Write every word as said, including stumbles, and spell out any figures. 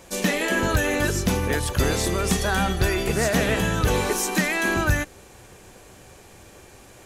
Still is. It's Christmas time, baby. It still is.